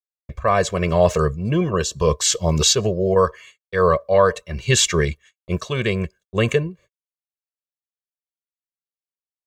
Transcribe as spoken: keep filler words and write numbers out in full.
prize-winning author of numerous books on the Civil War era art and history, including Lincoln,